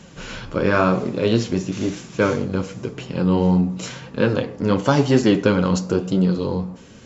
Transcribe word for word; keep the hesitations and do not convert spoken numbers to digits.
but ya I just basically fell in love with the piano and then like you know five years later when I was thirteen years old